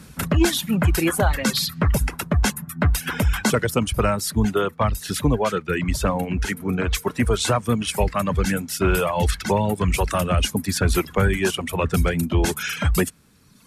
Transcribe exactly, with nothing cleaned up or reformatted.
E às vinte e três horas. Já cá estamos para a segunda parte, segunda hora da emissão Tribuna Desportiva. Já vamos voltar novamente ao futebol, vamos voltar às competições europeias, vamos falar também do Benfica.